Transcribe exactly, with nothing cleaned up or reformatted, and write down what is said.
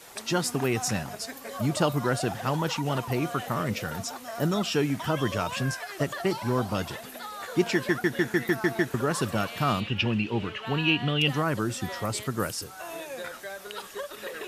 Just the way it sounds. You tell Progressive how much you want to pay for car insurance, and they'll show you coverage options that fit your budget. Get your Progressive dot com to join the over twenty-eight million drivers who trust Progressive.